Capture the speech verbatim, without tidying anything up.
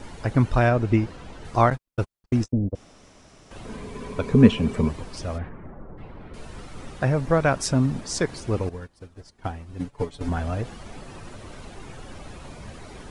I compile the art of pleasing. A commission from a bookseller. I have brought out some six little works of this kind in the course of my life.